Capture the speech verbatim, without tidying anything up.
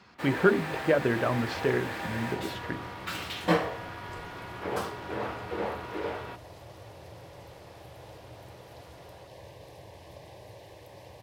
We hurried together down the stairs and into the street.